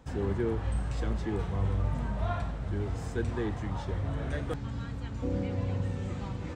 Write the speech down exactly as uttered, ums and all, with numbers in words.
所以我就想起我妈妈，就声泪俱下。